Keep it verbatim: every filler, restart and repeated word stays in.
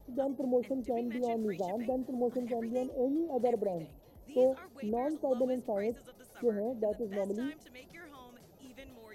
then promotion can be on Nizam, then promotion can be on any other brand. So non-permanent sites जो हैं, that is normally